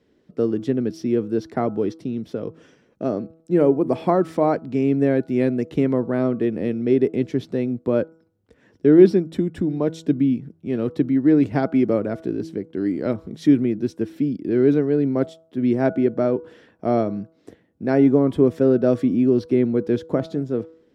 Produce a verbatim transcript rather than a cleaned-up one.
the legitimacy of this Cowboys team. So, um, you know, with the hard-fought game there at the end, they came around and, and made it interesting, but there isn't too, too much to be, you know, to be really happy about after this victory. Oh, excuse me, this defeat. There isn't really much to be happy about. Um, now you go into a Philadelphia Eagles game where there's questions of